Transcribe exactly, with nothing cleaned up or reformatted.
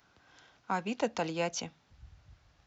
авито тольятти